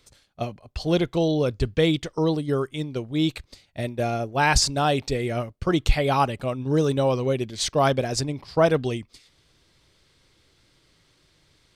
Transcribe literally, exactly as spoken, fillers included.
a, a political uh, debate earlier in the week, and uh, last night a, a pretty chaotic, and really no other way to describe it, as an incredibly